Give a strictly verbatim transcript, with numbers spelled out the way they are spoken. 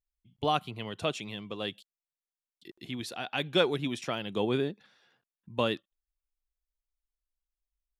blocking him or touching him, but like he was, I, I got what he was trying to go with it, but